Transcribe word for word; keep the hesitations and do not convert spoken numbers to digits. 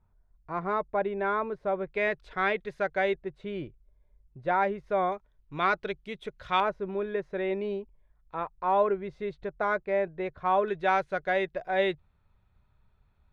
अहाँ परिणामसभकेँ छाँटि सकैत छी, जाहिसँ मात्र किछु खास मूल्य श्रेणी आ आओर विशिष्टताकेँ देखाओल जा सकैत अछि।